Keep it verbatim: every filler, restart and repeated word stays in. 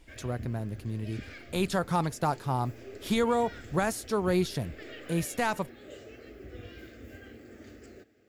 to recommend the community. H R comics dot com, Hero Restoration, a staff of